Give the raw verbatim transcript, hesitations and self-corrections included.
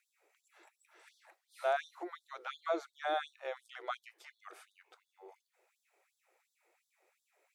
να έχουμε κοντά μας μια εμβληματική μορφή του